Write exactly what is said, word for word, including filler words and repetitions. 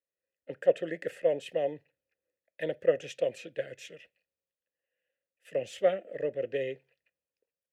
een katholieke Fransman en een protestantse Duitser. François Roberdet